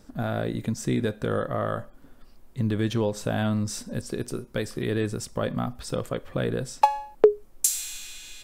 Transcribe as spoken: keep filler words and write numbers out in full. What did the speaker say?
uh, you can see that there are individual sounds. It's it's a, basically it is a sprite map. So if I play this,